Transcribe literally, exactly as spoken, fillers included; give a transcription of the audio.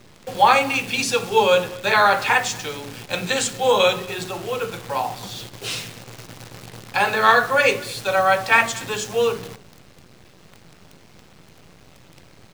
windy piece of wood they are attached to, and this wood is the wood of the cross. And there are grapes that are attached to this wood.